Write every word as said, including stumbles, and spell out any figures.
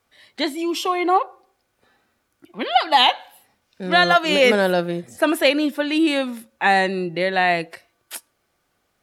Just you showing up. We don't love that. No, we don't love it. We don't love it. Some say you need to leave and they're like,